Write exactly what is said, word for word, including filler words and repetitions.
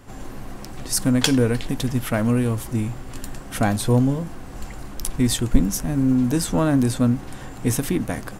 It is connected directly to the primary of the transformer, these two pins, and this one and this one is a feedback.